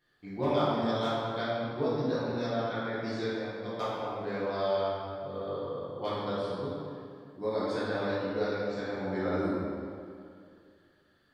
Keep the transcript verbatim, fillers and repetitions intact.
Gua nggak menyarankan gua tidak menyarankan netizen yang tetap membela, eee, wanita tersebut. Gua nggak bisa nyalahin juga netizen yang membela lu.